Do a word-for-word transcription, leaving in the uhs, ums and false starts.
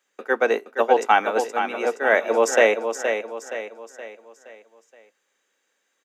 but it, the whole time it was mediocre. I will say, I will say, I will say, I will say, I will say, I will say.